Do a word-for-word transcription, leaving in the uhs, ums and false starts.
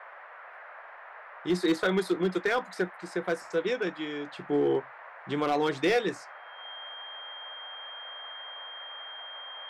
Isso, isso faz muito, muito tempo que você, que você faz essa vida de, tipo, de morar longe deles?